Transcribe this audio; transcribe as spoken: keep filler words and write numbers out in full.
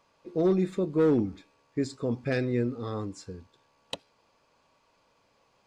"Only for gold," his companion answered.